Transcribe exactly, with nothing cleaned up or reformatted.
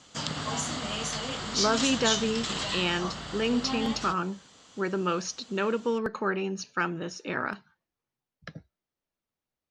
Lovey-Dovey and Ling Ting Tong were the most notable recordings from this era.